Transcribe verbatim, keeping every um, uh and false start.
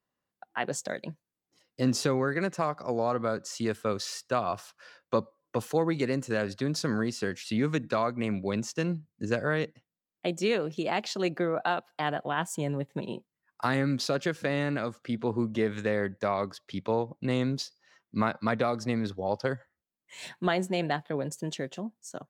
I was starting. And so we're going to talk a lot about C F O stuff, but before we get into that, I was doing some research. So you have a dog named Winston, is that right? I do. He actually grew up at Atlassian with me. I am such a fan of people who give their dogs people names. My my dog's name is Walter. Mine's named after Winston Churchill. So